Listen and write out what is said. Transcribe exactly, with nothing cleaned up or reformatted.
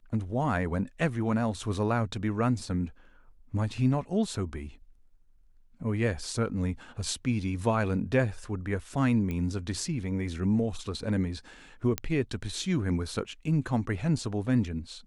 And why, when everyone else was allowed to be ransomed, might he not also be? Oh yes, certainly, a speedy, violent death would be a fine means of deceiving these remorseless enemies who appeared to pursue him with such incomprehensible vengeance.